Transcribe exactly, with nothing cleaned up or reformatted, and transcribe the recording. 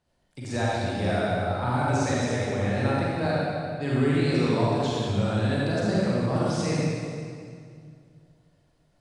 Exactly, yeah. I have the same takeaway, and I think that there really is a lot that you can learn, and it does make a lot of sense